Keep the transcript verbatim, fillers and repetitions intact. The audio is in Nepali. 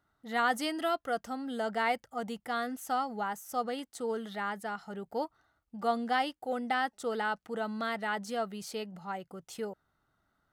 राजेन्द्र प्रथमलगायत अधिकांश वा सबै चोल राजाहरूको गङ्गाइकोन्डा चोलापुरममा राज्याभिषेक भएको थियो।